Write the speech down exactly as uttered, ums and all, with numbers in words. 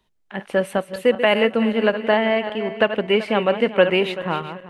अच्छा, सबसे पहले तो मुझे लगता है कि उत्तर प्रदेश या मध्य प्रदेश था।